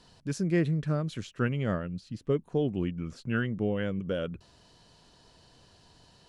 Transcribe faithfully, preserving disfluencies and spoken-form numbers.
Disengaging Tom's restraining arms, he spoke coldly to the sneering boy on the bed.